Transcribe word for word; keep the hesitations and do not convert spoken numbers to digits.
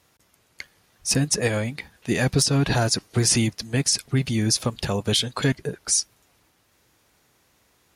Since airing, the episode has received mixed reviews from television critics.